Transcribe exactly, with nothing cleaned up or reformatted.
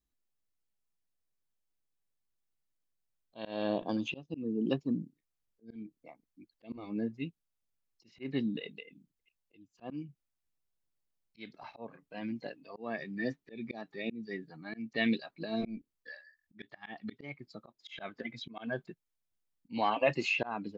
آه انا شايف ان لازم لازم يعني المجتمع والناس دي تسيب ال- ال- ال- الفن يبقى حر. فاهم انت؟ اللي هو الناس ترجع تاني زي زمان، تعمل افلام بتع... بتعكس ثقافة الشعب، بتعكس معاناة معاناة الشعب